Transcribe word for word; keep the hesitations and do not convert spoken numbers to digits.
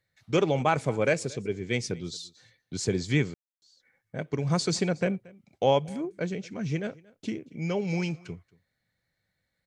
Dor lombar favorece a sobrevivência dos, dos seres vivos? É, por um raciocínio até óbvio, a gente imagina que não muito.